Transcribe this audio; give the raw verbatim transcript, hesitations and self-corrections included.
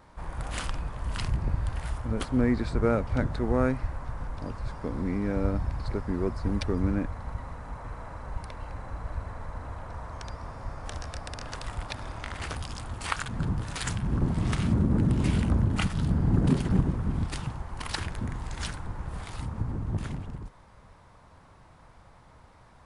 And that's me just about packed away. I've just got me uh, slippy rods in for a minute.